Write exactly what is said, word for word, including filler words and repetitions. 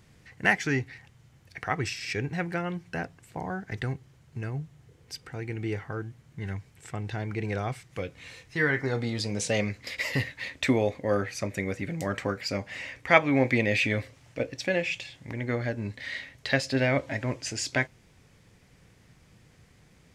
And actually, I probably shouldn't have gone that far. I don't know. It's probably going to be a hard, you know, fun time getting it off, but theoretically I'll be using the same tool or something with even more torque, so probably won't be an issue. But it's finished. I'm going to go ahead and test it out. I don't suspect